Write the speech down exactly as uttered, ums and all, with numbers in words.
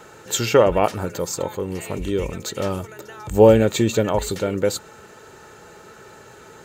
Zuschauer erwarten halt das auch irgendwie von dir und äh, wollen natürlich dann auch so dein Bestes.